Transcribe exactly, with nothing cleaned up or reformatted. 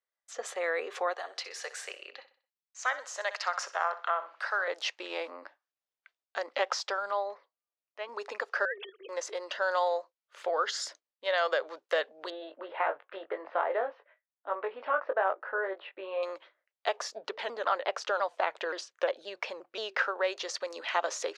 necessary for them to succeed. Simon Sinek talks about um, courage being an external thing. We think of courage as being this internal force, you know, that that we, we have deep inside us. Um, but he talks about courage being ex- dependent on external factors, that you can be courageous when you have a safe